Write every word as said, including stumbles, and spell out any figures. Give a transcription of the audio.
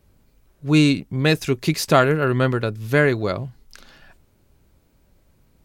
We met through Kickstarter. I remember that very well.